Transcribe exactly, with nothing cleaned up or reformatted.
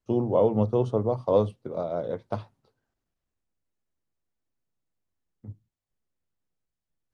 طول، وأول ما توصل بقى خلاص بتبقى ارتحت.